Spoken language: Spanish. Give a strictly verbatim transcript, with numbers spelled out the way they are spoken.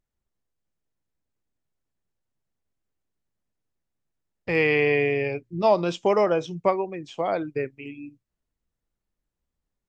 Eh, no, no es por hora, es un pago mensual de mil,